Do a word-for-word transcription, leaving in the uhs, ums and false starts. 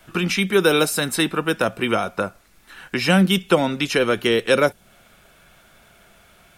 Il principio dell'assenza di proprietà privata. Jean Guitton diceva che era